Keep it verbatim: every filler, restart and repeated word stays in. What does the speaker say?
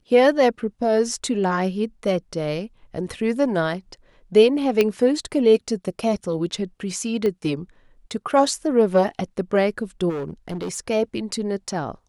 Here they proposed to lie hid that day, and through the night, then having first collected the cattle which had preceded them, to cross the river at the break of dawn and escape into Natal.